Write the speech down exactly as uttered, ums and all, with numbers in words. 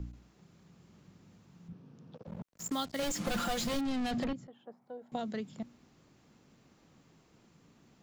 Смотреть прохождение на тридцать шестой фабрике.